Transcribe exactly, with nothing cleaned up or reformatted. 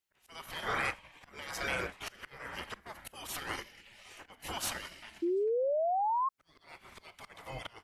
for the family of Nazanin. Pull through. Pull through. Point of order.